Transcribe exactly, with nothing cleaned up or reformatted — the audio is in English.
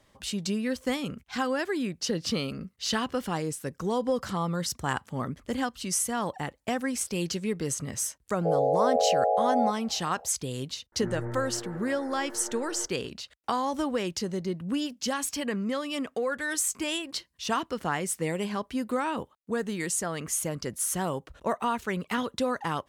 You do your thing, however you cha-ching. Shopify is the global commerce platform that helps you sell at every stage of your business. From the launch your online shop stage to the first real-life store stage, all the way to the did we just hit a million orders stage. Shopify's there to help you grow. Whether you're selling scented soap or offering outdoor outfits